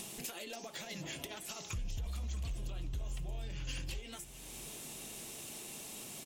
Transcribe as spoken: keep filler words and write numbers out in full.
Teil aber keinen, der es hat. Doch komm schon, passen rein, Girls Boy, den hast